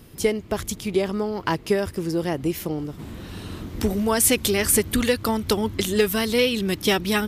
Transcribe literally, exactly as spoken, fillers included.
tiennent particulièrement à cœur que vous aurez à défendre? Pour moi, c'est clair, c'est tout le canton. Le Valais, il me tient bien